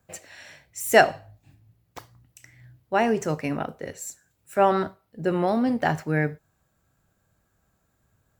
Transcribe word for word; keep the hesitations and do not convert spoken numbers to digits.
So, why are we talking about this? From the moment that we're